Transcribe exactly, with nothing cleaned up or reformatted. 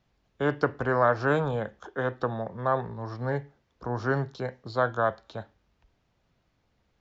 это приложение к этому нам нужны пружинки загадки